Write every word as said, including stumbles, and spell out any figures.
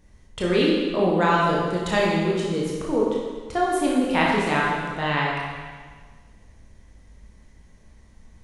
To read, or rather the tone in which it is put, tells him the cat is out of the bag.